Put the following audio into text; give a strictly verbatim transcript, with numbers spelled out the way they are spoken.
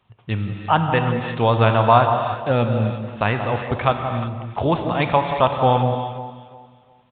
im Anwendungsstore seiner Wahl, ähm, sei es auf bekannten großen Einkaufsplattformen